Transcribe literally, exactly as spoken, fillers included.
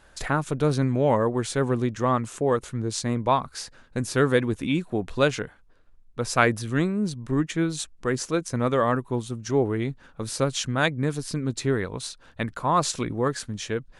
Half a dozen more were severally drawn forth from the same box, and surveyed with equal pleasure. Besides rings, brooches, bracelets, and other articles of jewelry of such magnificent materials and costly workmanship